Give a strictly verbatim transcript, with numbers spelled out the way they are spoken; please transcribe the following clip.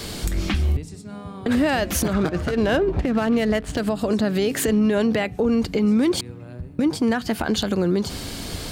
Man hört es noch ein bisschen, ne? Wir waren ja letzte Woche unterwegs in Nürnberg und in München. München nach der Veranstaltung in München.